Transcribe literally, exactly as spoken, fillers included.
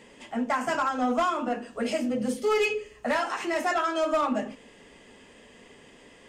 متاع سبعة نوفمبر والحزب الدستوري، راهو احنا سبعة نوفمبر